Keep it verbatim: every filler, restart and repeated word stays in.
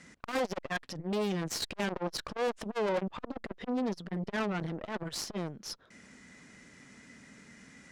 Isaac acted mean and scandalous clear through, and public opinion has been down on him ever since.